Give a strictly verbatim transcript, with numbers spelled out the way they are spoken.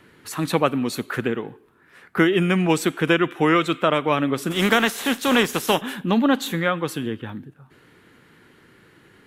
상처받은 모습 그대로, 그 있는 모습 그대로 보여줬다라고 하는 것은 인간의 실존에 있어서 너무나 중요한 것을 얘기합니다.